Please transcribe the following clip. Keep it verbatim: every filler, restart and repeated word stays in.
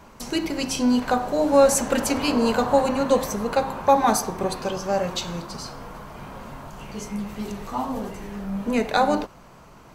Не испытываете никакого сопротивления, никакого неудобства. Вы как по маслу просто разворачиваетесь. То есть не перекалывать? Нет, а вот